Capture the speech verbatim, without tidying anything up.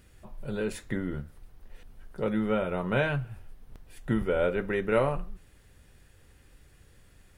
eller sku. Skal du være med? Skulle været bli bra?